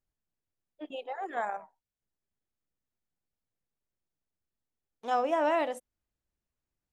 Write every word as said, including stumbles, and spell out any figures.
Mira, la voy a ver.